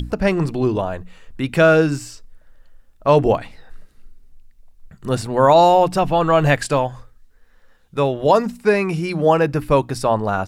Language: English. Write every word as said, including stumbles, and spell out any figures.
the Penguins' blue line, because, oh boy. Listen, we're all tough on Ron Hextall. The one thing he wanted to focus on last